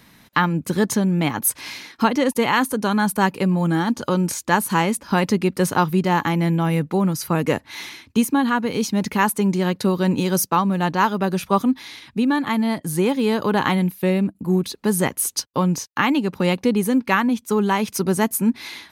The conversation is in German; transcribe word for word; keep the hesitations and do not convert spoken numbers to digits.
Am dritten März. Heute ist der erste Donnerstag im Monat und das heißt, heute gibt es auch wieder eine neue Bonusfolge. Diesmal habe ich mit Castingdirektorin Iris Baumüller darüber gesprochen, wie man eine Serie oder einen Film gut besetzt. Und einige Projekte, die sind gar nicht so leicht zu besetzen.